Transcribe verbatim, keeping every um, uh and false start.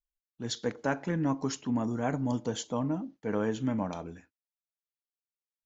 L'espectacle no acostuma a durar molta estona però és memorable.